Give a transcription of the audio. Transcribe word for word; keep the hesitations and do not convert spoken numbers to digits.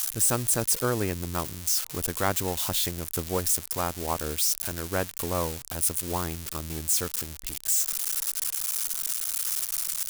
The sun sets early in the mountains, with a gradual hushing of the voice of glad waters and a red glow as of wine on the encircling peaks.